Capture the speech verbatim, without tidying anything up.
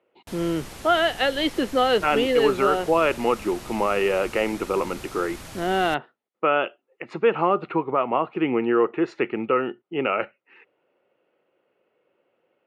Hmm. Well, at least it's not as and mean it was as, a required uh... module for my uh, game development degree. Ah. But it's a bit hard to talk about marketing when you're autistic and don't, you know...